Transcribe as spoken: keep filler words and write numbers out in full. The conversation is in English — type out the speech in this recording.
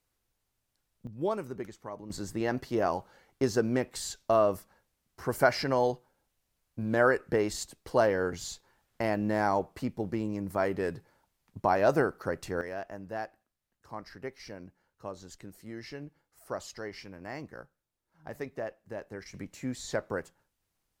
One of the biggest problems is the M P L is a mix of professional, merit-based players and now people being invited by other criteria, and that contradiction causes confusion, frustration, and anger. I think that, that there should be two separate